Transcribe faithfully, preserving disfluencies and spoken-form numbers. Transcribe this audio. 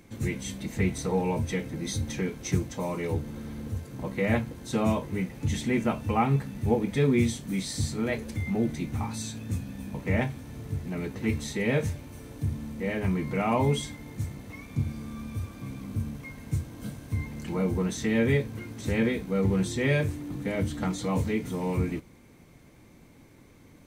which defeats the whole object of this tutorial. Okay, so we just leave that blank. What we do is we select multipass. Okay, and then we click save. Okay, then we browse to where we're going to save it. Save it where we're going to save. Okay, I'll just cancel out these because I already